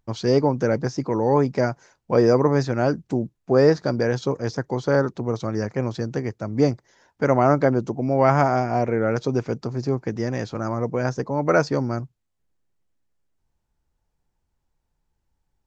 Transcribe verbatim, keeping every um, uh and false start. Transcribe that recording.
no sé, con terapia psicológica o ayuda profesional, tú puedes cambiar eso, esas cosas de tu personalidad que no sientes que están bien. Pero, mano, en cambio, ¿tú cómo vas a, a arreglar esos defectos físicos que tienes? Eso nada más lo puedes hacer con operación, mano.